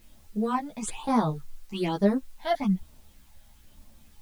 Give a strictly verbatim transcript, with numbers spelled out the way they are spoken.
One is hell, the other heaven.